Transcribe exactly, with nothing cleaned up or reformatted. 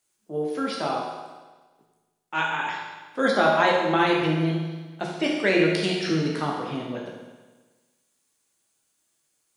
Well, first off, I, I first off, I, in my opinion, a fifth grader can't truly comprehend what the